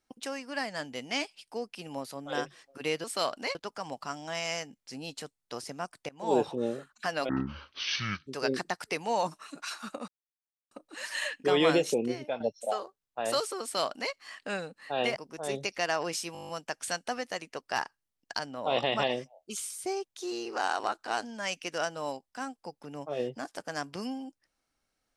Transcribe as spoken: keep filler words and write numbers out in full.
ちょいぐらいなんでね、飛行機にもそんなはい。グレード層ね、とかも考えずに、ちょっと狭くてそうですも、ね。あの、シートが本当に硬くても我余裕ですよ、2慢して、時間だったら。そう、はい。そうそうそうね。うん。で、はい。僕着はい。いてから美味しいものたくさん食べたりとか、あはいの、まあ、はいはい。一世紀はわかんないけど、あの、韓国の、はい。なんだったかな、文